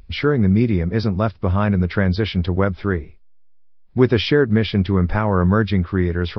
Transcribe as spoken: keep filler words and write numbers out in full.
ensuring the medium isn't left behind in the transition to Web three. With a shared mission to empower emerging creators from